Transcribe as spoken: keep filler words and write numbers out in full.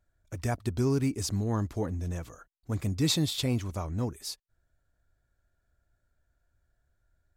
Adaptability is more important than ever when conditions change without notice.